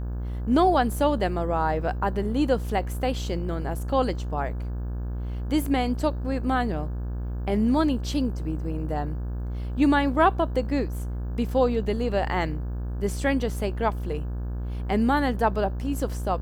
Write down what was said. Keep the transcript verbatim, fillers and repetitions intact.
No one saw them arrive at the little flag station known as College Park. This man talked with Manuel, and money chinked between them. "You might wrap up the goods before you deliver 'em," the stranger said gruffly, and Manuel doubled a piece of soap